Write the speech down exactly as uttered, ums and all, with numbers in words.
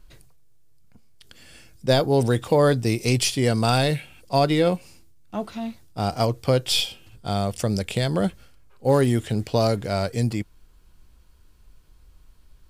That will record the H D M I audio. Okay. Uh, output uh, from the camera, or you can plug uh, Indie.